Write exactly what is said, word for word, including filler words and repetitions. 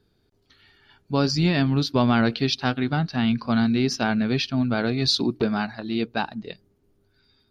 بازی امروز با مراکش تقریباً تعیین کنندهی سرنوشت اون برای صعود به مرحله بعده.